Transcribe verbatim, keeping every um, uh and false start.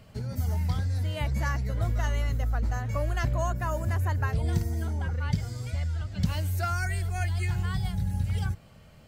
Sí, exacto, nunca deben de faltar. Con una coca o una salvaguardia. Los tamales, no sé, pero que... I'm sorry for you.